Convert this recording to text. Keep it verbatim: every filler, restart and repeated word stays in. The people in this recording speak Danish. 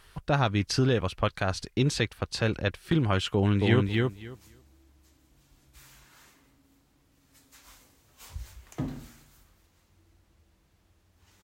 der har vi tidligere i vores podcast Indsigt fortalt, at Filmhøjskolen Europe, Europe